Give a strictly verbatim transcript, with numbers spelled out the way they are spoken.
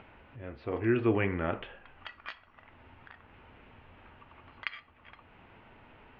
And so here's the wing nut.